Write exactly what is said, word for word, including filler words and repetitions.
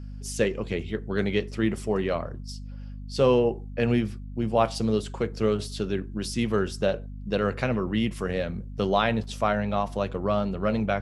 say, okay, here we're going to get three to four yards. So, and we've we've watched some of those quick throws to the receivers that that are kind of a read for him. The line is firing off like a run. The running back